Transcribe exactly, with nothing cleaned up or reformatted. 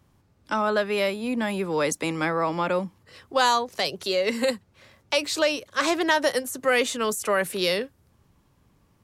Oh, Olivia, you know you've always been my role model. Well, thank you. Actually, I have another inspirational story for you.